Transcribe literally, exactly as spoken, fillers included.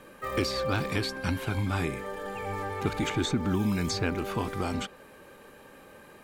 Es war erst Anfang Mai, doch die Schlüsselblumen in Sandalford waren